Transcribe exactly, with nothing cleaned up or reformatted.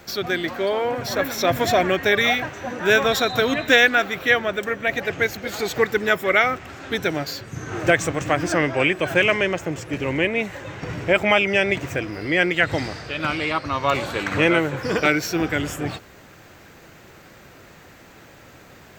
Στο τελικό, σαφώς ανώτεροι, δεν δώσατε ούτε ένα δικαίωμα, δεν πρέπει να έχετε πέσει πίσω στο σκόρ μια φορά. Πείτε μας. Εντάξει, το προσπαθήσαμε πολύ, το θέλαμε, ήμασταν συγκεντρωμένοι. Έχουμε άλλη μια νίκη θέλουμε, μια νίκη ακόμα. Και ένα lay-up να βάλει θέλουμε. Ένα... Ευχαριστούμε, καλή συνέχεια.